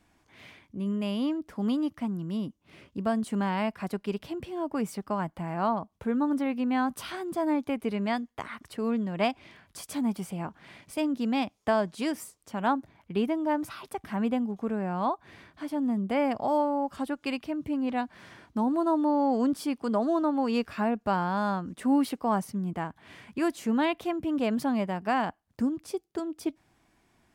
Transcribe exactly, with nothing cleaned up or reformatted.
닉네임 도미니카님이 이번 주말 가족끼리 캠핑하고 있을 것 같아요. 불멍 즐기며 차 한잔할 때 들으면 딱 좋을 노래 추천해주세요. 쌤김의 The Juice처럼 리듬감 살짝 가미된 곡으로요 하셨는데 어 가족끼리 캠핑이라 너무너무 운치 있고 너무너무 이 가을밤 좋으실 것 같습니다. 이 주말 캠핑 감성에다가 둠칫둠칫